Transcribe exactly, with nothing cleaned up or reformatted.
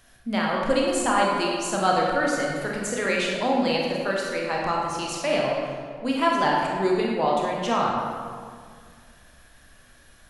Now, putting aside the some other person for consideration only if the first three hypotheses fail, we have left Reuben, Walter, and John.